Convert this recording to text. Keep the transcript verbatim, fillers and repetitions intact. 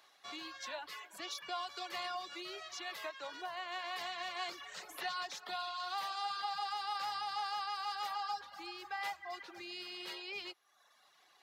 biće, zašto to ne obiće като мен? Защо ти ме отми?